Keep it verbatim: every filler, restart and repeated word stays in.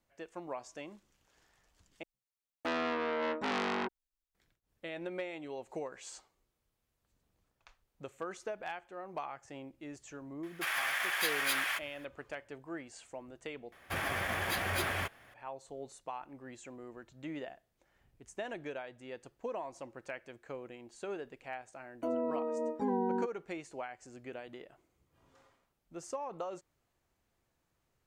it from rusting. And the manual, of course. The first step after unboxing is to remove the plastic coating and the protective grease from the table. Household spot and grease remover to do that. It's then a good idea to put on some protective coating so that the cast iron doesn't rust. A coat of paste wax is a good idea. The saw does